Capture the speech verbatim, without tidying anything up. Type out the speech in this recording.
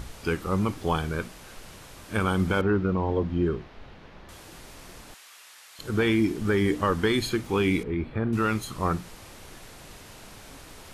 dick on the planet, and I'm better than all of you. They, they are basically a hindrance on